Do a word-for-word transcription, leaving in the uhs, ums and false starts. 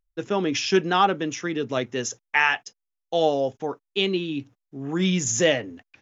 the filming should not have been treated like this at all for any reason.